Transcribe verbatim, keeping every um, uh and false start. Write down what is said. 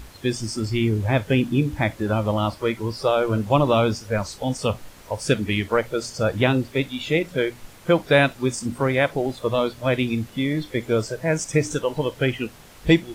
businesses here who have been impacted over the last week or so, and one of those is our sponsor of seven for You Breakfast, uh, Young's Veggie Shed, who helped out with some free apples for those waiting in queues, because it has tested a lot of people, people